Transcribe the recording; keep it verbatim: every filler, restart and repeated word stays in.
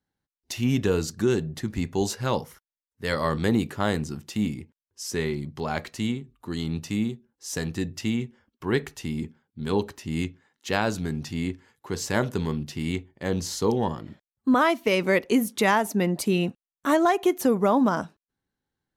Tea does good to people's health. There are many kinds of tea, say black tea, green tea, scented tea, brick tea, milk tea, jasmine tea, chrysanthemum tea, and so on. My favorite is jasmine tea. I like its aroma.